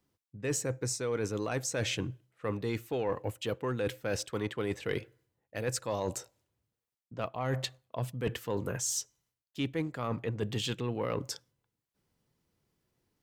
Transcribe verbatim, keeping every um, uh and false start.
This episode is a live session from day four of Jaipur LitFest twenty twenty-three, and it's called The Art of Bitfulness, Keeping Calm in the Digital World.